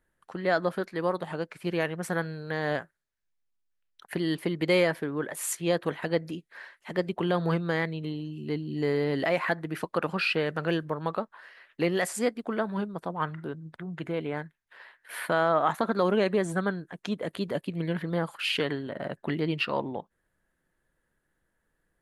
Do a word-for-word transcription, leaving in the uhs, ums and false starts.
الكلية أضافت لي برضه حاجات كتير، يعني مثلا آه، في ال- في البداية في والأساسيات والحاجات دي. الحاجات دي كلها مهمة يعني لل- لل- لأي حد بيفكر يخش مجال البرمجة، لأن الأساسيات دي كلها مهمة طبعا ب- بدون جدال يعني. فأعتقد لو رجع بيا الزمن أكيد أكيد أكيد مليون في المية هخش ال- الكلية دي إن شاء الله.